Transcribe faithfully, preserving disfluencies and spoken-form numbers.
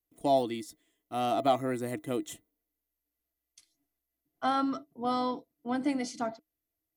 qualities uh, about her as a head coach? Um, well, one thing that she talked